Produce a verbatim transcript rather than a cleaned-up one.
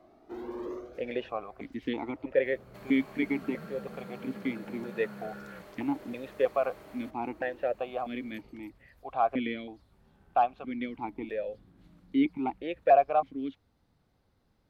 English वालों की। जैसे अगर तुम क्रिकेट क्रिकेट देखते हो तो क्रिकेटर्स की इंटरव्यू देखो, है ना। न्यूज़पेपर भारत टाइम्स आता है, ये हमारी मैच में उठा के ले आओ, टाइम्स ऑफ इंडिया उठा के ले आओ, एक एक पैराग्राफ रोज